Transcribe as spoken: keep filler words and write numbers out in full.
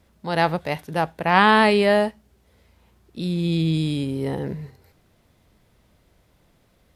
morava perto da praia e